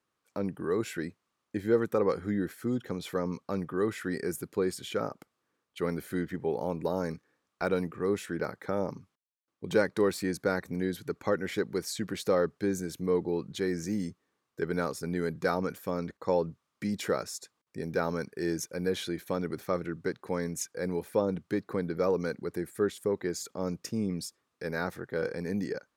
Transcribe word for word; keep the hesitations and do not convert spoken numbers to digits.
Ungrocery. If you've ever thought about who your food comes from, Ungrocery is the place to shop. Join the food people online at ungrocery dot com. Well, Jack Dorsey is back in the news with a partnership with superstar business mogul Jay-Z. They've announced a new endowment fund called B-Trust. The endowment is initially funded with five hundred bitcoins and will fund Bitcoin development with a first focus on teams in Africa and India.